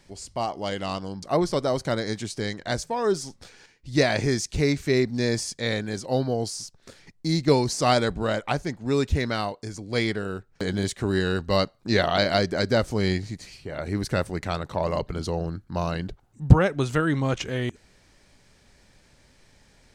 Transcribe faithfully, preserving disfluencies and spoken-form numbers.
spotlight on him. I always thought that was kind of interesting. As far as, yeah, his kayfabeness and his almost ego side of Bret, I think really came out is later in his career. But yeah, I, I, I definitely, yeah, he was definitely kind of caught up in his own mind. Bret was very much a